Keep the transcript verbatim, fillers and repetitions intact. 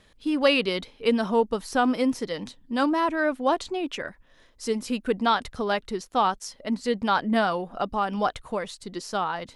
He waited in the hope of some incident, no matter of what nature, since he could not collect his thoughts and did not know upon what course to decide.